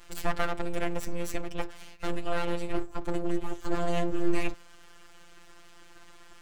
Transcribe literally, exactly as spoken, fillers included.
Distract ആകാത്ത നിങ്ങൾക്ക് രണ്ട് സിംഗിൾ യൂസ് ചെയ്യാൻ പറ്റില്ല. അത് നിങ്ങൾ ആലോചിക്കണം. അപ്പോൾ നിങ്ങൾ അതാണ് ഞാൻ